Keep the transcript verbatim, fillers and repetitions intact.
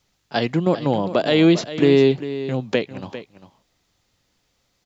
I do not know ah, but I always play, you know, back, you know.